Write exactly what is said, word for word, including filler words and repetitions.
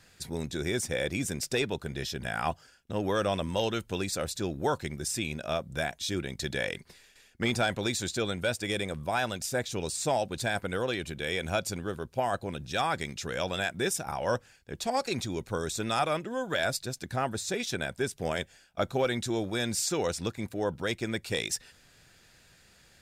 wound to his head. He's in stable condition now. No word on a motive. Police are still working the scene of that shooting today. Meantime, police are still investigating a violent sexual assault which happened earlier today in Hudson River Park on a jogging trail. And at this hour, they're talking to a person not under arrest, just a conversation at this point, according to a Wynn source looking for a break in the case.